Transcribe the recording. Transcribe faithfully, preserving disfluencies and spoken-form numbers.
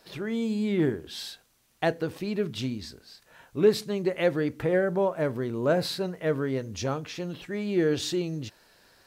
three years at the feet of Jesus, listening to every parable, every lesson, every injunction, three years seeing